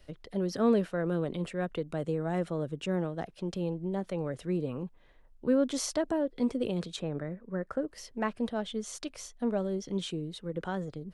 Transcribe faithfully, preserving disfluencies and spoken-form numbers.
and was only for a moment interrupted by the arrival of a journal that contained nothing worth reading, we will just step out into the antechamber, where cloaks, macintoshes, sticks, umbrellas, and shoes were deposited.